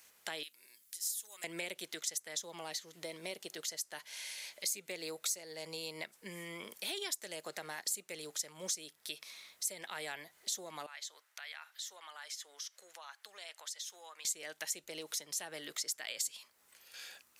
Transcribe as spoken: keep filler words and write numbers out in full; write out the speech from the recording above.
tai Suomen merkityksestä ja suomalaisuuden merkityksestä Sibeliukselle, niin mm, heijasteleeko tämä Sibeliuksen musiikki sen ajan suomalaisuutta ja suomalaisuuskuvaa? Tuleeko se Suomi sieltä Sibeliuksen sävellyksistä esiin?